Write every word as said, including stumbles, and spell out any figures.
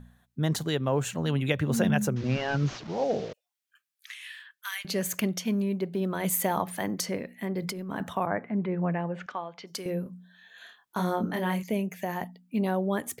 mentally, emotionally, when you get people saying that's a man's role? I just continued to be myself and to and to do my part and do what I was called to do. Um, and I think that, you know, once